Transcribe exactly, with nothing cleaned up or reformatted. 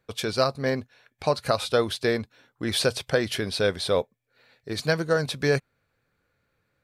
such as admin, podcast hosting. We've set a Patreon service up. It's never going to be a